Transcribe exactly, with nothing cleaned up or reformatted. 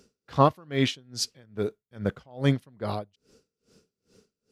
confirmations and the and the calling from God